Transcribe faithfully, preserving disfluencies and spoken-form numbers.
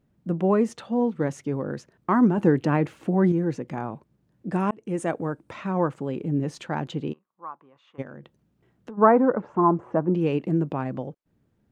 The boys told rescuers, "Our mother died four years ago." God is at work powerfully in this tragedy, Rabia shared. The writer of Psalm seventy-eight in the Bible